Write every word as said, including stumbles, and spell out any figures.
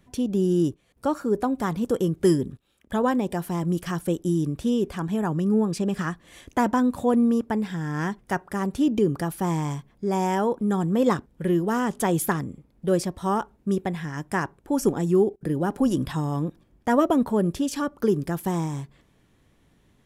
ที่ดีก็คือต้องการให้ตัวเองตื่นเพราะว่าในกาแฟมีคาเฟอีนที่ทำให้เราไม่ง่วงใช่ไหมคะแต่บางคนมีปัญหากับการที่ดื่มกาแฟแล้วนอนไม่หลับหรือว่าใจสั่นโดยเฉพาะมีปัญหากับผู้สูงอายุหรือว่าผู้หญิงท้องแต่ว่าบางคนที่ชอบกลิ่นกาแฟ